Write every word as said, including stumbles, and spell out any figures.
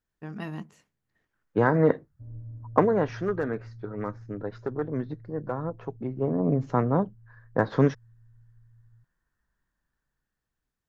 Evet. Yani ama ya şunu demek istiyorum aslında, işte böyle müzikle daha çok ilgilenen insanlar, ya sonuçta